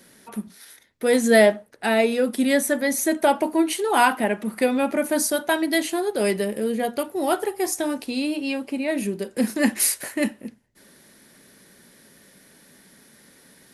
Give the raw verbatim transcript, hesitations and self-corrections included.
Pois é, aí eu queria saber se você topa continuar, cara, porque o meu professor tá me deixando doida. Eu já tô com outra questão aqui e eu queria ajuda.